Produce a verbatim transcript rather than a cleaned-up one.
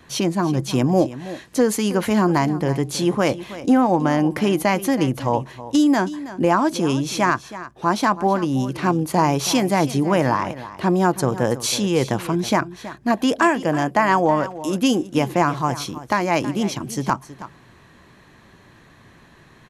线上的节目，这是一个非常难得的机会，因为我们可以在这里头一呢了解一下华夏玻璃他们在现在及未来他们要走的企业的方向。那第二个呢，当然我一定也非常好奇，大家也一定想知道